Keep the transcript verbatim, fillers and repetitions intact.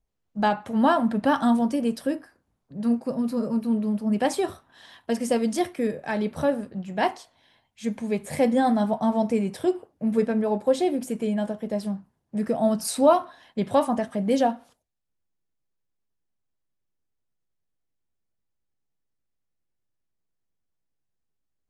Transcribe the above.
Bah, pour moi, on peut pas inventer des trucs donc, on- on- dont, dont on n'est pas sûr. Parce que ça veut dire que à l'épreuve du bac, je pouvais très bien inven- inventer des trucs, on pouvait pas me le reprocher vu que c'était une interprétation. Vu qu'en soi, les profs interprètent déjà.